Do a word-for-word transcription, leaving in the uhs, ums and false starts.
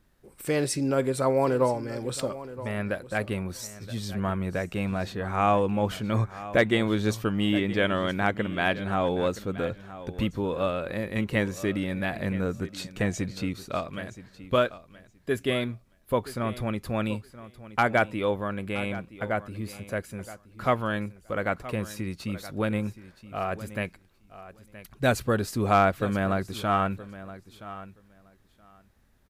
Fantasy Nuggets, I want it all, man. What's up? Man, that, that game was, you just remind me of that game last year, how emotional that game was just for me in general, and I can imagine how it was for the, the people uh, in, in Kansas City and that and the, the Kansas City Chiefs. Oh, man. But this game, focusing on twenty twenty, I got the over on the game. I got the Houston Texans covering, but I got the Kansas City Chiefs winning. Uh, I just think that spread is too high for a man like Deshaun.